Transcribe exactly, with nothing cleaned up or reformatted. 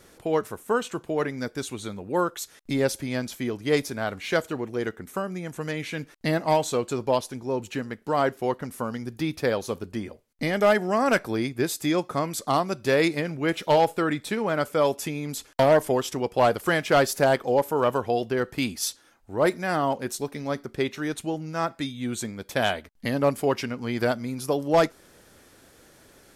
report for first reporting that this was in the works. E S P N's Field Yates and Adam Schefter would later confirm the information, and also to the Boston Globe's Jim McBride for confirming the details of the deal. And ironically, this deal comes on the day in which all thirty-two N F L teams are forced to apply the franchise tag or forever hold their peace. Right now, it's looking like the Patriots will not be using the tag, and unfortunately, that means the like